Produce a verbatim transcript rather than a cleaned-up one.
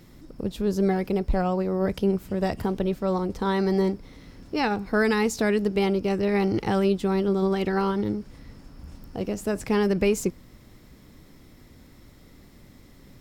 which was American Apparel. We were working for that company for a long time. And then, yeah, her and I started the band together, and Ellie joined a little later on. And I guess that's kind of the basic.